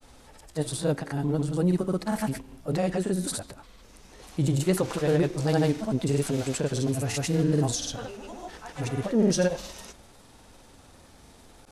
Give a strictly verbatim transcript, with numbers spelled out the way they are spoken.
Dzwoni potrafi, oddaje każdy z duszka. I dziecko, które poznaje po tym dziecko, że ma właśnie nozdrza. Właśnie po tym, że